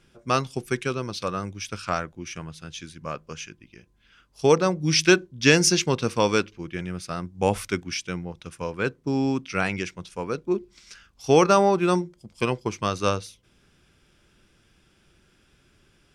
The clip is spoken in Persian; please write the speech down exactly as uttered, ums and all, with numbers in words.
من خب فکر کردم مثلا گوشت خرگوش یا مثلا چیزی باید باشه دیگه. خوردم، گوشت جنسش متفاوت بود، یعنی مثلا بافت گوشت متفاوت بود، رنگش متفاوت بود. خوردم و دیدم خب خیلی خوشمزه است.